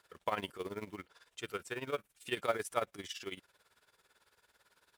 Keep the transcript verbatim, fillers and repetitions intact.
panică în rândul cetățenilor. Fiecare stat își